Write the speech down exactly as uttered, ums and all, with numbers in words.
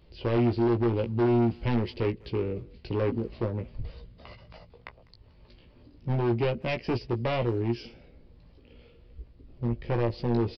So I use a little bit of that blue painter's tape to, to label it for me. And we've got access to the batteries. I'm going to cut off some of this